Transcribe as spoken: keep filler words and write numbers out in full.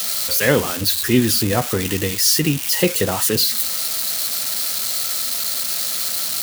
West Airlines previously operated a city ticket office.